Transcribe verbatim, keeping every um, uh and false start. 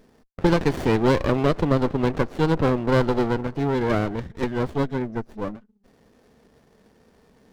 Quella che segue è un'ottima documentazione per un modello governativo ideale e della sua organizzazione.